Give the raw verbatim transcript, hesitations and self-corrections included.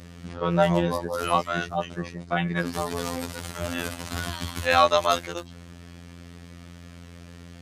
Önden gelirsin. altmış beş ben girerim. E adam arkadan.